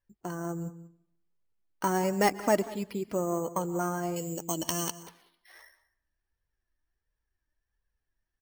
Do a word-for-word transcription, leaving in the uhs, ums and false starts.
Um, I met quite a few people online, on apps.